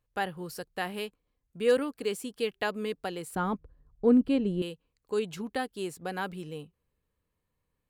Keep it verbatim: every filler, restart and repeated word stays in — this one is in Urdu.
پر ہو سکتا ہے بیوروکریسی کے ٹب میں پلے سانپ ان کے لیے کوئی جھوٹا کیس بنا بھی لیں۔